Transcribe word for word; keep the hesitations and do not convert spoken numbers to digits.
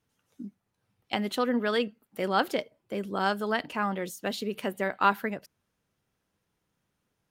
And the children really, they loved it. They love the Lent calendars, especially because they're offering up